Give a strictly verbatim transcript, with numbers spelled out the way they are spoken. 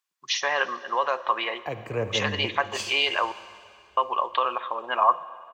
مش فاهم الوضع الطبيعي، مش قادر aggravability يحدد ايه الأو- الأوتار اللي حوالين العظم.